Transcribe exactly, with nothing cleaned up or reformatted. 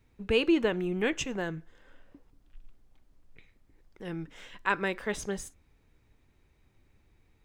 baby them, you nurture them. Um, at my Christmas